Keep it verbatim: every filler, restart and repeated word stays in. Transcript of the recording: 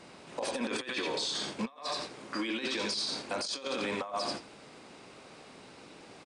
of individuals, not religions, and certainly not